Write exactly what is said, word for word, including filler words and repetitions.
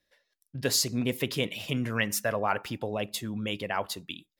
the significant hindrance that a lot of people like to make it out to be.